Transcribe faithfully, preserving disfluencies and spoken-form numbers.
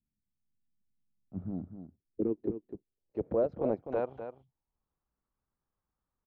Ujú. Pero que, que puedas conectar